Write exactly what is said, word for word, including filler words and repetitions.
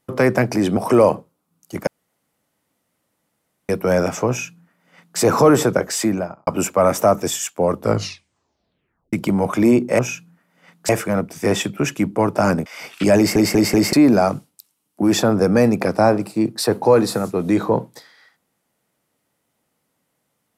ήταν κλεισμοχλό και για το έδαφος, ξεχώρισε τα ξύλα από τους παραστάτες της πόρτας. Οι κυμοχλοί έφυγαν από τη θέση τους και η πόρτα άνοιξε. Οι αλυσίλα ξύλα που ήσαν δεμένοι κατάδικοι ξεκόλλησαν από τον τοίχο